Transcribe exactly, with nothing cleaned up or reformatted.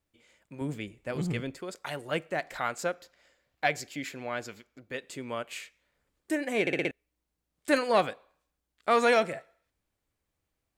movie that was mm-hmm. given to us. I like that concept. Execution-wise, a bit too much. Didn't hate it. Didn't love it. I was like, okay.